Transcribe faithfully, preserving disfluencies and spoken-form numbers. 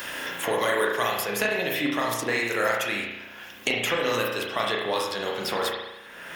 for my word prompts. I'm sending in a few prompts today that are actually internal if this project wasn't an open source